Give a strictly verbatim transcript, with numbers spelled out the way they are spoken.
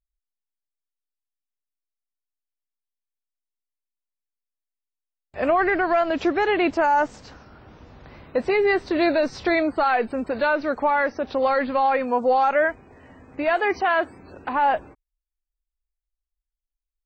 In order to run the turbidity test, it's easiest to do the stream side since it does require such a large volume of water. The other test ha